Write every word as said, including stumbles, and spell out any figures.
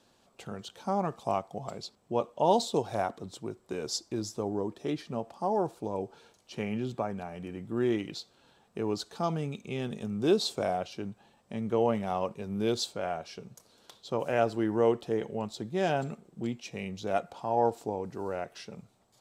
turns counterclockwise. What also happens with this is the rotational power flow changes by ninety degrees. It was coming in in this fashion and going out in this fashion. So as we rotate once again, we change that power flow direction.